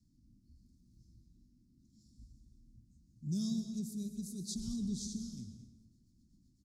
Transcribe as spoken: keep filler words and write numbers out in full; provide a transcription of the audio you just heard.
Now, if a, if a child is shy,